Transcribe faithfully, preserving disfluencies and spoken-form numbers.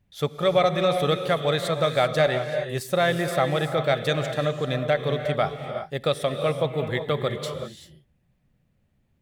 ଶୁକ୍ରବାର ଦିନ ସୁରକ୍ଷା ପରିଷଦ ଗାଜାରେ ଇସ୍ରାଏଲୀ ସାମରିକ କାର୍ଯ୍ୟାନୁଷ୍ଠାନକୁ ନିନ୍ଦା କରୁଥିବା ଏକ ସଂକଳ୍ପକୁ ଭିଟୋ କରିଛି ।